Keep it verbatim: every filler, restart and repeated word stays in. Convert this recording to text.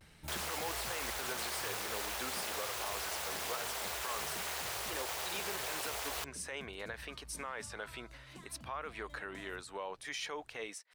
To promote Spain, because as you said, you know, we do see a lot of houses from glass from France, you know, it even ends up looking samey, and I think it's nice, and I think it's part of your career as well to showcase